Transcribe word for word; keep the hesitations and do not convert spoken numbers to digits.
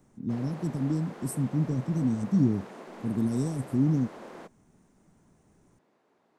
la verdad que también es un punto bastante negativo, porque la idea es que uno